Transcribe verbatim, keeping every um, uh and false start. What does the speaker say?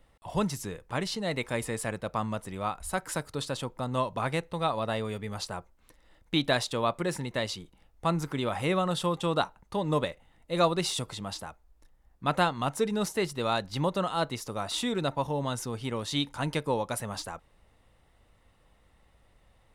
本日パリ市内で開催されたパン祭りはサクサクとした食感のバゲットが話題を呼びました。ピーター市長はプレスに対し、パン作りは平和の象徴だと述べ、笑顔で試食しました。また祭りのステージでは地元のアーティストがシュールなパフォーマンスを披露し、観客を沸かせました。